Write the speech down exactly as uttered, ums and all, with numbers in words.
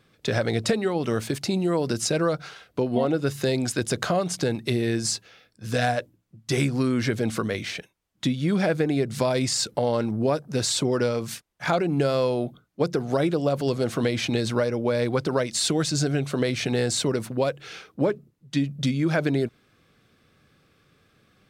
to having a ten-year-old or a fifteen-year-old, et cetera. But yeah. one of the things that's a constant is that deluge of information. Do you have any advice on what the sort of, how to know what the right level of information is right away, what the right sources of information is, sort of what, what do, do you have any